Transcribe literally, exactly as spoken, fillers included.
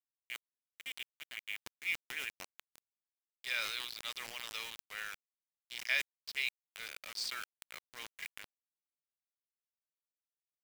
Yeah, there was another one of those where he had to take a, a certain approach.